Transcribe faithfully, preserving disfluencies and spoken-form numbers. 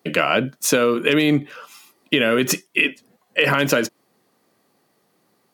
God. So, I mean, you know, it's, it, hindsight's